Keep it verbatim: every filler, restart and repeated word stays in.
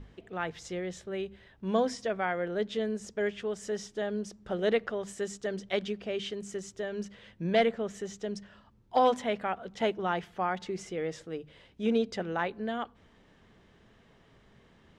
life seriously. Most of our religions, spiritual systems, political systems, education systems, medical systems, all take, our, take life far too seriously. You need to lighten up.